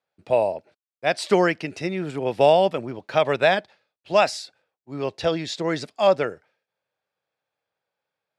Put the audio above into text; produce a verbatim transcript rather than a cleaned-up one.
Paul. That story continues to evolve, and we will cover that. Plus, we will tell you stories of other